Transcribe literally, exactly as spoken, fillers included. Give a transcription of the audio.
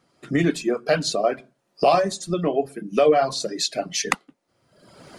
The community of Penside lies to the north in Lower Alsace Township.